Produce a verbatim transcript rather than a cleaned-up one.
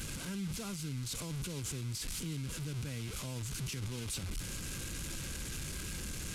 and dozens of dolphins in the Bay of Gibraltar.